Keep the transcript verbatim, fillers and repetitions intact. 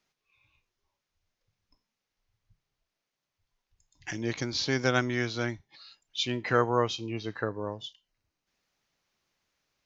And you can see that I'm using Gene Kerberos and user Kerberos.